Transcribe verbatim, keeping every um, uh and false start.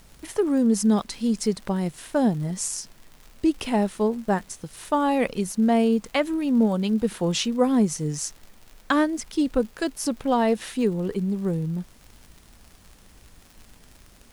If the room is not heated by a furnace, be careful that the fire is made every morning before she rises, and keep a good supply of fuel in the room.